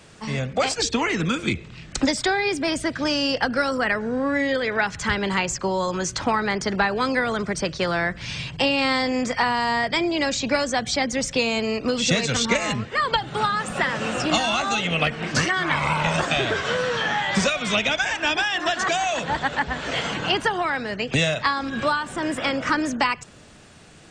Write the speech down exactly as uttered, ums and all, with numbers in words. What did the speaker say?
And what's the story of the movie? The story is basically a girl who had a really rough time in high school and was tormented by one girl in particular. And uh, then, you know, she grows up, sheds her skin, moves sheds away from home. Sheds her skin? No, but blossoms, you know? Oh, I thought you were like... No, no. Because I was like, I'm in, I'm in, let's go. It's a horror movie. Yeah. Um, blossoms and comes back...